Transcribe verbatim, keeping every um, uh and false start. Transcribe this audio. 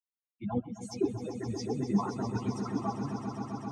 Genau dieses Ziel ist die Diskussion mit dem Maßnahmen geht zu bewahren.